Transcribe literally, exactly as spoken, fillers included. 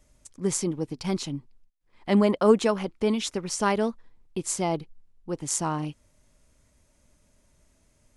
listened with attention, and when Ojo had finished the recital, it said, with a sigh,